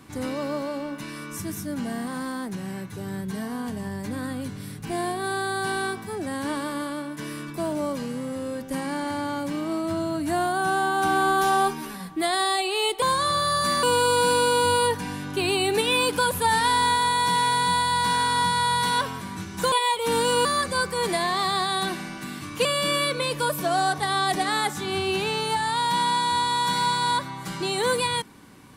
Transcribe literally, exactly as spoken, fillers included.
と進まなきゃならない。だからこう歌うよ。泣いて君こそ超える孤独な君こそ正しいよ。人間